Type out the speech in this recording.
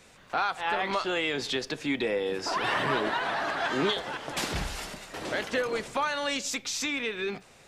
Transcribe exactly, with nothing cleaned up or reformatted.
After Actually, it was just a few days. Until we finally succeeded in